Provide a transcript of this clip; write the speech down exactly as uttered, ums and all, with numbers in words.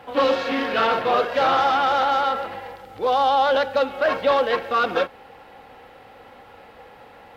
Sur l'avocat, voilà comme faisions les femmes.